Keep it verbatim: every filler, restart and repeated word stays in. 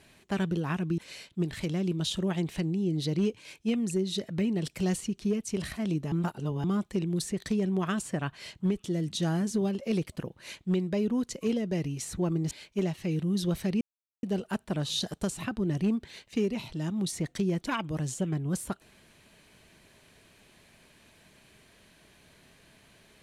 الطرب العربي من خلال مشروع فني جريء يمزج بين الكلاسيكيات الخالدة والأنماط الموسيقية المعاصرة مثل الجاز والإلكترو، من بيروت إلى باريس ومن إلى فيروز وفريد الأطرش. تصحبنا ريم في رحلة موسيقية تعبر الزمن والثقافة.